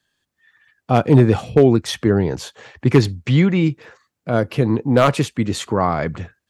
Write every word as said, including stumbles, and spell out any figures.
uh, into the whole experience, because beauty uh, can not just be described